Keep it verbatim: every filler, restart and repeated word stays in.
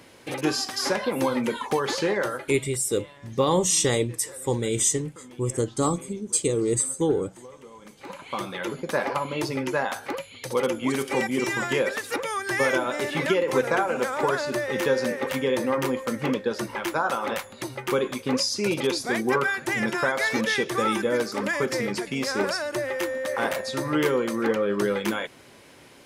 This second one, the Corsair, it is a ball-shaped formation with a dark interior floor. On there, look at that! How amazing is that? What a beautiful, beautiful gift. But uh, if you get it without it, of course, it, it doesn't. If you get it normally from him, it doesn't have that on it. But it, you can see just the work and the craftsmanship that he does and puts in his pieces. Uh, it's really, really, really nice.